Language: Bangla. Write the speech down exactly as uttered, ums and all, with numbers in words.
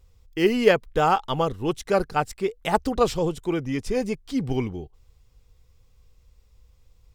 এই অ্যাপটা আমার রোজকার কাজকে এতটা সহজ করে দিয়েছে যে কি বলব!